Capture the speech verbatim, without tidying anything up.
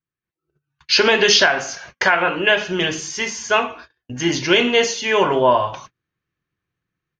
Chemin de Chals, quarante-neuf mille six cent dix Druigné-sur-Loire